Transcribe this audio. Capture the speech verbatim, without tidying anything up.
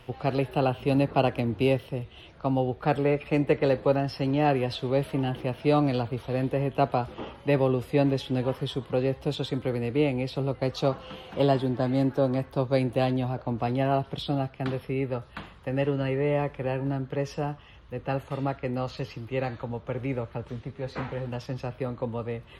Buscarle instalaciones para que empiece, como buscarle gente que le pueda enseñar y a su vez financiación en las diferentes etapas de evolución de su negocio y su proyecto, eso siempre viene bien. Eso es lo que ha hecho el Ayuntamiento en estos veinte años, acompañar a las personas que han decidido tener una idea, crear una empresa, de tal forma que no se sintieran como perdidos, que al principio siempre es una sensación como de